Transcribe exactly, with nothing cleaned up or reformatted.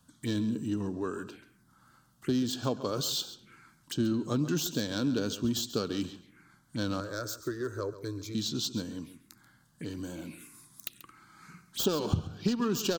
in your word. Please help us to understand as we study, and I ask for your help in Jesus' name. Amen. So, Hebrews chapter